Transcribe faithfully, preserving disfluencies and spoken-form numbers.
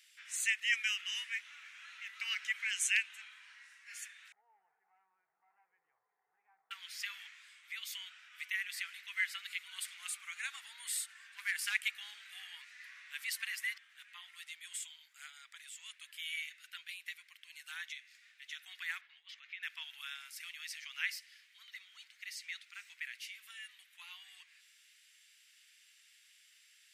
cedi o meu nome e estou aqui presente nesse o seu Wilson Vitelli Ciaulin conversando aqui conosco no nosso programa. Vamos conversar aqui com o vice-presidente Paulo Edmilson uh, Parisotto, que também teve a oportunidade de acompanhar conosco aqui, né, Paulo, as reuniões regionais. Um ano de muito crescimento para a cooperativa, no qual